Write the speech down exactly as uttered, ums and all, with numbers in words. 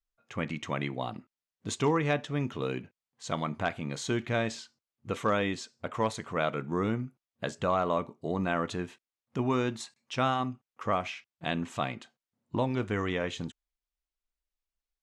twenty twenty-one. The story had to include someone packing a suitcase, the phrase across a crowded room as dialogue or narrative, the words charm, crush, and faint. Longer variations